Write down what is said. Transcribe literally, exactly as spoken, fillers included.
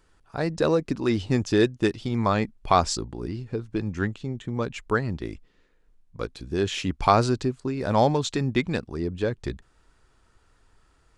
I delicately hinted that he might possibly have been drinking too much brandy, but to this she positively and almost indignantly objected.